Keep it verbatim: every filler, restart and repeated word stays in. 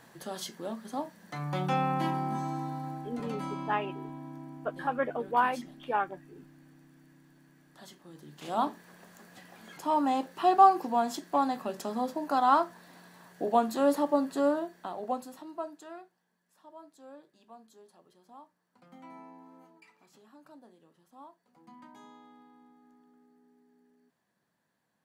하시고요. 그래서 Indian society, but covered a wide geography. 다시 보여드릴게요. 처음에 팔 번, 구 번, 십 번에 걸쳐서 손가락 오 번 줄, 사 번 줄, 아 오 번 줄, 삼 번 줄, 사 번 줄, 이 번 줄 잡으셔서 다시 한 칸 더 내려오셔서